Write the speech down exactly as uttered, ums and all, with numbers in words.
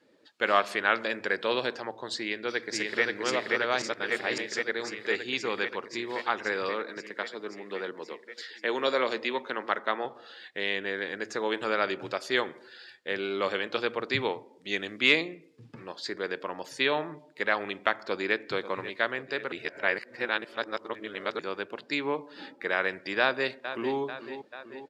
Pero al final, entre todos, estamos consiguiendo de que se creen nuevas pruebas y ahí se cree un tejido deportivo alrededor, en este caso, del mundo del motor. Es uno de los objetivos que nos marcamos en, el, en este gobierno de la Diputación. El, los eventos deportivos vienen bien, nos sirve de promoción, crea un impacto directo económicamente, pero extraer los deportivos, crear entidades, clubes,